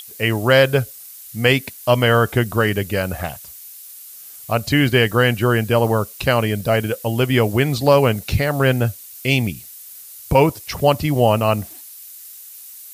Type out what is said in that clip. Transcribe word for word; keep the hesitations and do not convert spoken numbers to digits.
a red Make America Great Again hat. On Tuesday, a grand jury in Delaware County indicted Olivia Winslow and Cameron Amy, both twenty-one, on